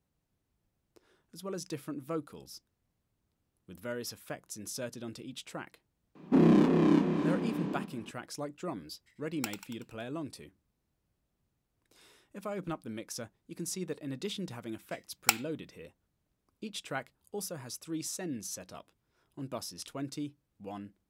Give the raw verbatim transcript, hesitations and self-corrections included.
as well as different vocals, with various effects inserted onto each track. There are even backing tracks like drums, ready-made for you to play along to. If I open up the mixer, you can see that in addition to having effects preloaded here, each track also has three sends set up on buses twenty, one